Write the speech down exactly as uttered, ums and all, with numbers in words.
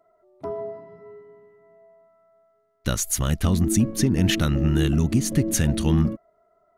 Das zweitausendsiebzehn entstandene Logistikzentrum